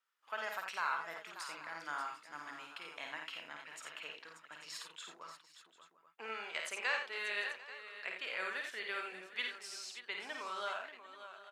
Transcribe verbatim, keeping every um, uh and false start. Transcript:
Prøv lige at forklare, hvad du tænker, når, når man ikke anerkender patriarkatet og de strukturer. Mm, jeg tænker, at det er rigtig ærgerligt, fordi det er jo en vildt spændende måde at